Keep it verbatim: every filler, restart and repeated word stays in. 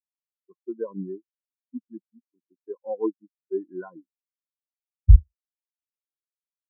Sur ce dernier, toutes les pistes ont été enregistrées live.